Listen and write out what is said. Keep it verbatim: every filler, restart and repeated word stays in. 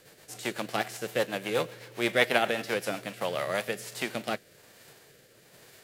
it's too complex to fit in a view, we break it out into its own controller. Or if it's too complex